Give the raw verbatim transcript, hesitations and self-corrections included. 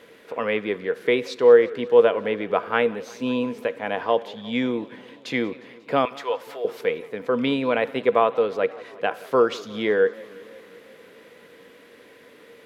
or maybe of your faith story, people that were maybe behind the scenes that kind of helped you to come to a full faith. And for me, when I think about those, like that first year,